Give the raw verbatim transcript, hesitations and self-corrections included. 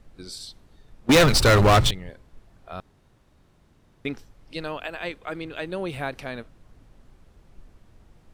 is we haven't started watching it. Uh, I think you know, and I I mean I know we had kind of